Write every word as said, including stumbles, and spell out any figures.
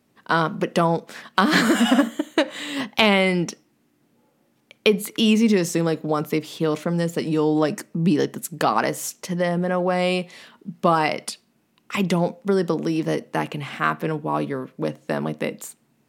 um, but don't. Uh, and it's easy to assume, like, once they've healed from this, that you'll, like, be, like, this goddess to them in a way. But I don't really believe that that can happen while you're with them. Like, that's